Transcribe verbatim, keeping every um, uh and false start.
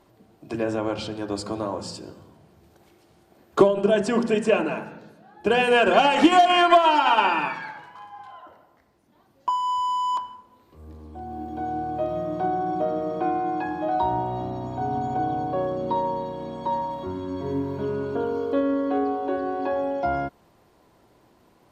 Для завершення досконалості. Кондратюк Тетяна, тренер Агеєва!